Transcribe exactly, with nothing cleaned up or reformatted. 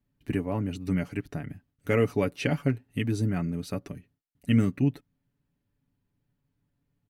Перевал между двумя хребтами. Горой Хлад-Чахаль и Безымянной высотой. Именно тут